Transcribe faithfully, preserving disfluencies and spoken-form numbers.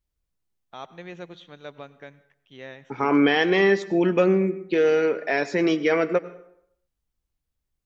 आपने भी ऐसा कुछ मतलब बंक अंक किया है हाँ स्कूल में? मैंने स्कूल बंक ऐसे नहीं किया मतलब